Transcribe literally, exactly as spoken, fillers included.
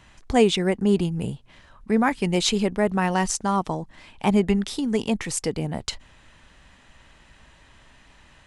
pleasure at meeting me, remarking that she had read my last novel and had been keenly interested in it.